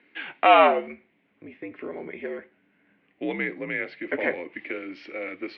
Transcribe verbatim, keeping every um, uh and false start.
Um, let me think for a moment here. Well, let me let me ask you a follow-up, okay. because uh, this